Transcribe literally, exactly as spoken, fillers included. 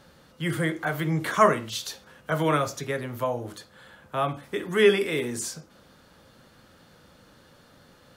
You have encouraged everyone else to get involved. Um, it really is